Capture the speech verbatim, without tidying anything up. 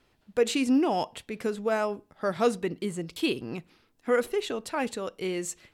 But she's not because, well, her husband isn't king. Her official title is